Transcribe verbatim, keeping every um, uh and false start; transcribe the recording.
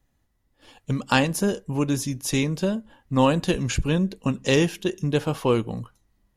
Im Einzel wurde sie Zehnte, Neunte im Sprint und Elfte in der Verfolgung.